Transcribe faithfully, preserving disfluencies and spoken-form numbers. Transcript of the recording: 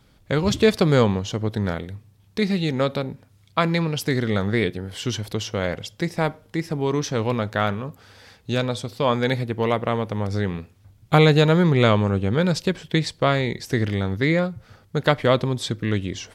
Εγώ σκέφτομαι όμως από την άλλη, τι θα γινόταν αν ήμουν στη Γροιλανδία και με φυσούσε αυτός ο αέρας. Τι θα, τι θα μπορούσα εγώ να κάνω για να σωθώ, αν δεν είχα και πολλά πράγματα μαζί μου. Αλλά για να μην μιλάω μόνο για μένα, σκέψου ότι έχεις πάει στη Γροιλανδία με κάποιο άτομο της επιλογής σου.